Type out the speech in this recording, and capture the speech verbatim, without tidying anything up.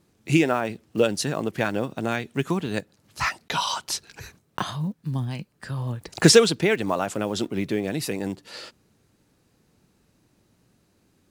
he and I learnt it on the piano, and I recorded it. Thank God. Oh, my God. Because there was a period in my life when I wasn't really doing anything, and